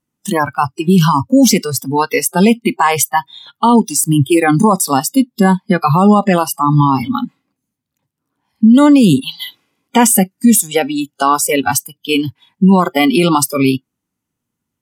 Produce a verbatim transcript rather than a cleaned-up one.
Patriarkaatti vihaa kuusitoistavuotiaista lettipäistä autismin kirjon ruotsalaistyttöä, joka haluaa pelastaa maailman. No niin, tässä kysyjä viittaa selvästikin nuorten ilmastoliikkeeseen